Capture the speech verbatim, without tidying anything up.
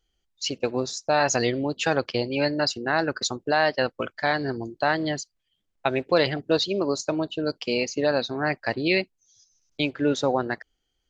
Si te gusta salir mucho a lo que es nivel nacional, lo que son playas, volcanes, montañas. A mí, por ejemplo, sí me gusta mucho lo que es ir a la zona del Caribe, incluso Guanacaste.